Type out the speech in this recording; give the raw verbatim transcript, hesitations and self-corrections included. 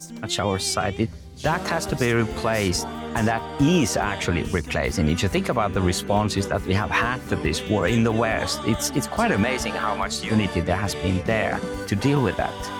at our site, it, that has to be replaced, and that is actually replacing. If you think about the responses that we have had to this war in the West, it's it's quite amazing how much unity there has been there to deal with that.